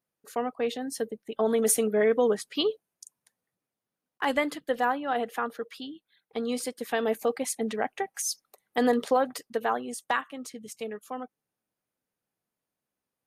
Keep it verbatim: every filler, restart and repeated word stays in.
form equation so that the only missing variable was p. I then took the value I had found for p and used it to find my focus and directrix, and then plugged the values back into the standard form